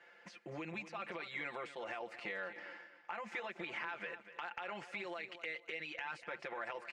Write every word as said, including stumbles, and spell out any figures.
when we talk about universal health care, I don't feel like we have it. I, I don't feel like a, any aspect of our health